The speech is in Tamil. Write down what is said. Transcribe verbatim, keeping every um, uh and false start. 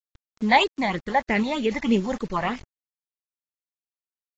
நைட் நேரத்துல தனியா எதுக்கு நீ ஊருக்கு போற?